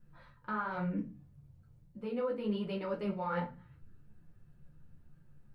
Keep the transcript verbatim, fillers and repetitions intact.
Um, they know what they need. They know what they want.